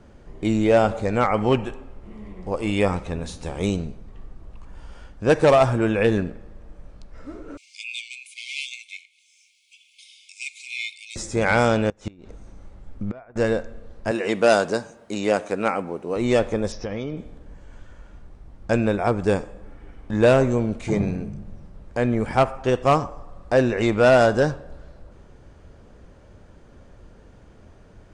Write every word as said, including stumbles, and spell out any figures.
إياك نعبد وإياك نستعين. ذكر أهل العلم الاستعانة بعد العبادة إياك نعبد وإياك نستعين أن العبد لا يمكن أن يحقق العبادة